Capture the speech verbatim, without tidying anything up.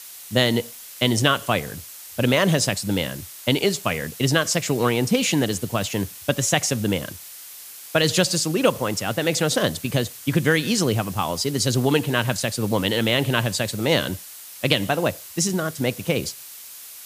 then and is not fired, but a man has sex with a man and is fired, it is not sexual orientation that is the question, but the sex of the man. But as Justice Alito points out, that makes no sense because you could very easily have a policy that says a woman cannot have sex with a woman and a man cannot have sex with a man. Again, by the way, this is not to make the case